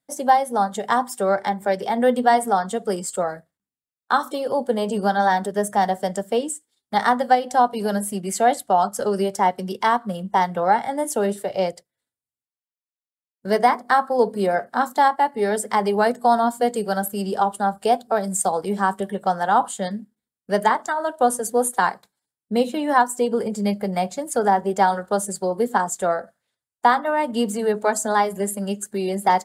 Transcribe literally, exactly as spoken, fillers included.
device launcher App Store, and for the Android device launcher Play Store. After you open it, you're going to land to this kind of interface. Now at the very top, you're going to see the search box. Over there, type in the app name Pandora and then search for it. With that, app will appear. After app appears, at the right corner of it, you're going to see the option of get or install. You have to click on that option. With that, download process will start. Make sure you have stable internet connection so that the download process will be faster. Pandora gives you a personalized listening experience that